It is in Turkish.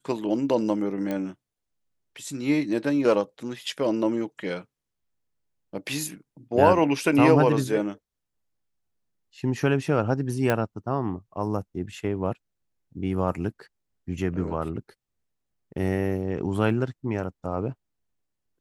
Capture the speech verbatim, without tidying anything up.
kıldı onu da anlamıyorum yani. Bizi niye neden yarattığını hiçbir anlamı yok ya. Ya biz bu Yani varoluşta niye tamam hadi varız bizi yani? şimdi şöyle bir şey var. Hadi bizi yarattı, tamam mı? Allah diye bir şey var. Bir varlık. Yüce bir Evet. varlık. Ee, uzaylıları kim yarattı abi?